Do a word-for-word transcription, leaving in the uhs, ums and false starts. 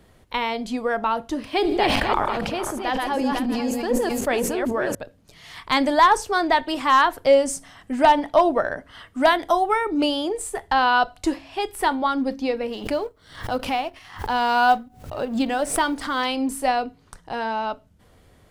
and you were about to hit that car. Okay, so that's how you can use this phrasal verb. And the last one that we have is run over. Run over means uh, to hit someone with your vehicle. Okay, uh, you know, sometimes uh, uh,